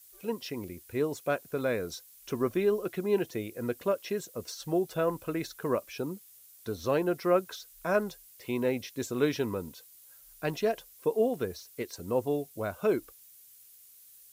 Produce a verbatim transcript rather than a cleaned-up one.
flinchingly peels back the layers to reveal a community in the clutches of small-town police corruption, designer drugs, and teenage disillusionment. And yet, for all this, it's a novel where hope